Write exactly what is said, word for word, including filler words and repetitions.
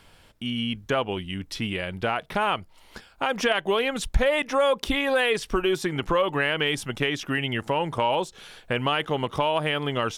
E W T N dot com. I'm Jack Williams. Pedro Quiles producing the program. Ace McKay screening your phone calls. And Michael McCall handling our